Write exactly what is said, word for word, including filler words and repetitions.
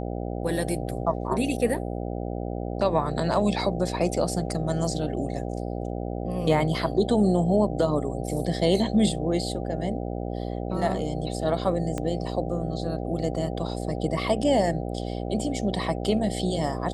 ولا ضده؟ طبعا. قولي لي كده. طبعا انا اول حب في حياتي اصلا كان من النظره الاولى. امم. يعني حبيته من وهو بظهره، انت متخيله؟ مش بوشه كمان. لا اه. يعني بصراحه بالنسبه لي الحب من النظره الاولى ده تحفه كده، حاجه انت مش متحكمه فيها.